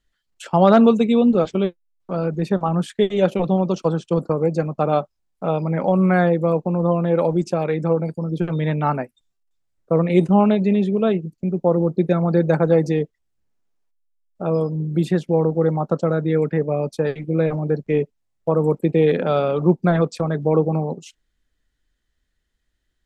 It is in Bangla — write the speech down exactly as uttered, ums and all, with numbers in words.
সমাধান বলতে কি বন্ধু, আসলে আহ, দেশের মানুষকেই আসলে প্রথমত সচেষ্ট হতে হবে যেন তারা আহ, মানে অন্যায় বা কোনো ধরনের অবিচার এই ধরনের কোনো কিছু মেনে না নেয়। কারণ এই ধরনের জিনিসগুলাই কিন্তু পরবর্তীতে আমাদের দেখা যায় যে আহ, বিশেষ বড় করে মাথাচাড়া দিয়ে ওঠে, বা হচ্ছে এগুলাই আমাদেরকে পরবর্তীতে আহ রূপ নেয় হচ্ছে অনেক বড় কোনো